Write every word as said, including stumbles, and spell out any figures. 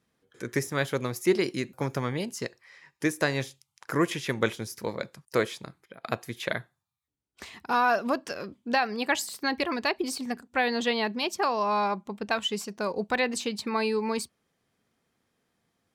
Ты ты снимаешь в одном стиле, и в каком-то моменте ты станешь круче, чем большинство в этом. Точно, пря отвечаю. А, вот, э, да, мне кажется, что на первом этапе, действительно, как правильно Женя отметил, а, попытавшись это упорядочить мою мой